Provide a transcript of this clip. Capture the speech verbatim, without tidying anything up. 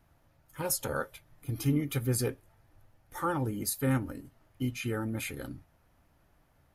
Hastert continued to visit Parnalee's family each year in Michigan.